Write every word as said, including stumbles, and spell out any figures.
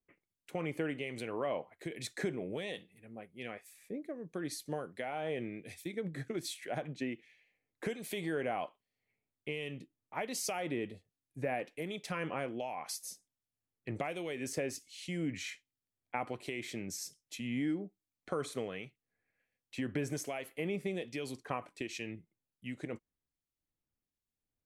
twenty, thirty games in a row. I, could, I just couldn't win. And I'm like, you know, I think I'm a pretty smart guy and I think I'm good with strategy. Couldn't figure it out. And I decided that anytime I lost, and by the way, this has huge applications to you personally, to your business life, anything that deals with competition, you can